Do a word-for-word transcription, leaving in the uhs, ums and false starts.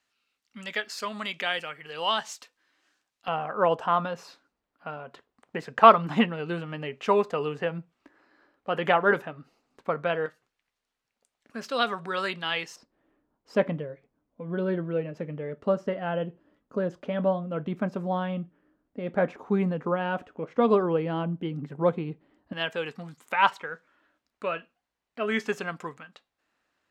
I mean, they got so many guys out here. They lost uh, Earl Thomas. Uh, to basically cut him. They didn't really lose him, and they chose to lose him. But they got rid of him, to put it better. They still have a really nice secondary. A really, really nice secondary. Plus, they added Calais Campbell on their defensive line. They had Patrick Queen in the draft, who will struggle early on, being he's a rookie, and the N F L just moves faster. But at least it's an improvement.